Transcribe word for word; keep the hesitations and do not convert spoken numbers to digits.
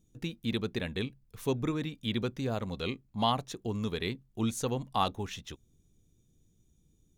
ഇരുപത്തിരണ്ടിൽ ഫെബ്രുവരി ഇരുപത്തിയാറ് മുതൽ മാർച്ച് ഒന്ന് വരെ ഉത്സവം ആഘോഷിച്ചു.